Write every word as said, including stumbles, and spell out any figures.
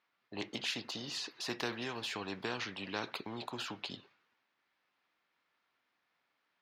Les Hitchitis s'établirent sur les berges du lac Miccosukee.